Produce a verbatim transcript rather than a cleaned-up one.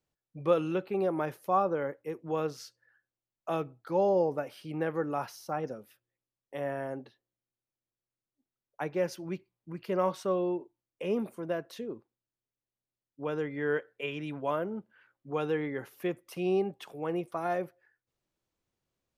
But looking at my father, it was a goal that he never lost sight of. And I guess we we can also aim for that too. Whether you're eighty-one, whether you're fifteen, twenty-five,